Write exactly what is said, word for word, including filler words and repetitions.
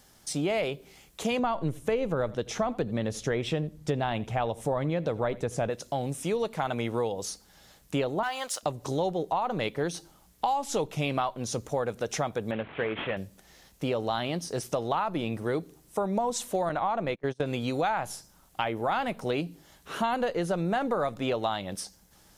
C A came out in favor of the Trump administration denying California the right to set its own fuel economy rules. The Alliance of Global Automakers also came out in support of the Trump administration. The alliance is the lobbying group for most foreign automakers in the U S. Ironically, Honda is a member of the alliance.